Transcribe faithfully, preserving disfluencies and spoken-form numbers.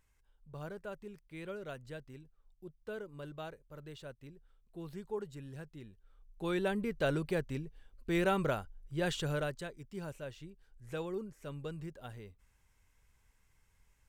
भारतातील केरळ राज्यातील उत्तर मलबार प्रदेशातील कोझिकोड जिल्ह्यातील कोयलांडी तालुक्यातील पेरांब्रा या शहराच्या इतिहासाशी जवळून संबंधित आहे.